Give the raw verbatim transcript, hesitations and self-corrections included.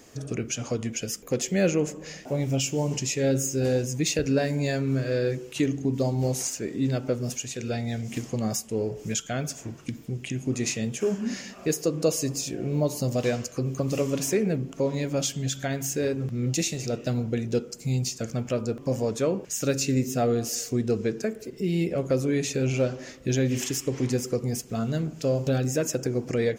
który przechodzi przez Koćmierzów, ponieważ łączy się z, z wysiedleniem kilku domostw i na pewno z przesiedleniem kilkunastu mieszkańców lub kilku, kilkudziesięciu. Jest to dosyć mocno wariant kontrowersyjny, ponieważ mieszkańcy dziesięć lat temu byli dotknięci tak naprawdę powodzią, stracili cały swój dobytek i okazuje się, że jeżeli wszystko pójdzie zgodnie z planem, to realizacja tego projektu